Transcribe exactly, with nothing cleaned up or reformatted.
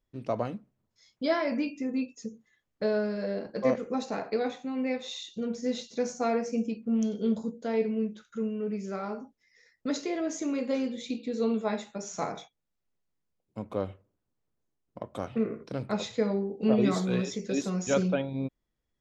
Está bem? Yeah, eu digo-te, eu digo-te. Uh, até Ah, porque lá está, eu acho que não deves, não precisas traçar assim tipo um, um roteiro muito pormenorizado, mas ter assim uma ideia dos sítios onde vais passar. ok, ok. Hum, Tranquilo. acho que é o, o Ah, melhor isso, numa é, isso, situação isso já assim. tenho.